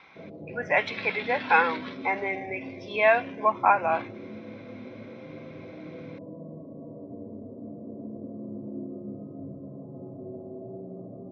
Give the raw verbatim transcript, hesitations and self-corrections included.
He was educated at home and in the Kiev Walhalla.